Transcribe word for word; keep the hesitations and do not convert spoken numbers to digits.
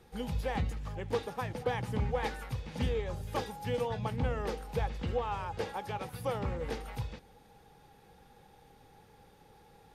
New Jack, they put the hype backs in wax. Yeah, suckers get on my nerve. That's why I gotta serve.